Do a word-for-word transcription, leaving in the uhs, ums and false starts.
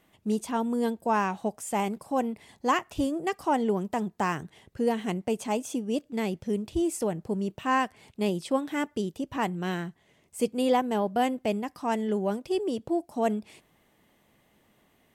มีชาวเมืองกว่า หกแสน คนละทิ้งนครหลวงต่างๆเพื่อหันไปใช้ชีวิตในพื้นที่ส่วนภูมิภาคในช่วงห้าปีที่ผ่านมาซิดนีย์และเมลเบิร์นเป็นนครหลวงที่มีผู้คน